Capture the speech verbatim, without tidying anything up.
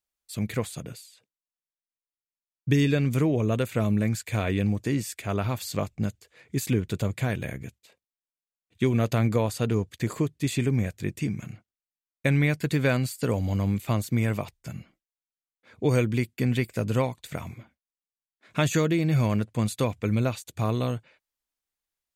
som krossades. Bilen vrålade fram längs kajen mot iskalla havsvattnet i slutet av kajläget. Jonathan gasade upp till sjuttio kilometer i timmen. En meter till vänster om honom fanns mer vatten och höll blicken riktad rakt fram. Han körde in i hörnet på en stapel med lastpallar